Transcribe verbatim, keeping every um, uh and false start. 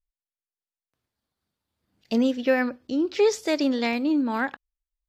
And if you're interested in learning more